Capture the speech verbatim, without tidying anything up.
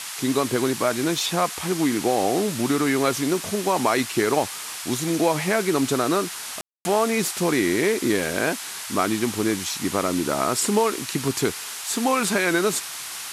긴 건 백 원이 빠지는 샵 팔구일공, 무료로 이용할 수 있는 콩과 마이키로 웃음과 해악이 넘쳐나는 퍼니 스토리, 예, 많이 좀 보내주시기 바랍니다. 스몰 기프트, 스몰 사연에는